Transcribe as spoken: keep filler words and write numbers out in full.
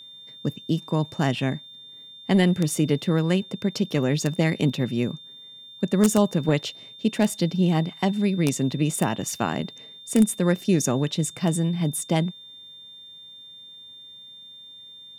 with equal pleasure, and then proceeded to relate the particulars of their interview, with the result of which he trusted he had every reason to be satisfied, since the refusal which his cousin had steadfastly